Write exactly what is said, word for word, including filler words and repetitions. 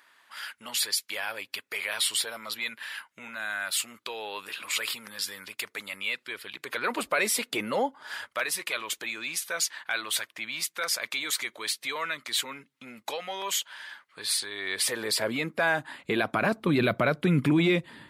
nos espiaba y que Pegasus era más bien un asunto de los regímenes de Enrique Peña Nieto y de Felipe Calderón, pues parece que no, parece que a los periodistas, a los activistas, a aquellos que cuestionan, que son incómodos, pues eh, se les avienta el aparato, y el aparato incluye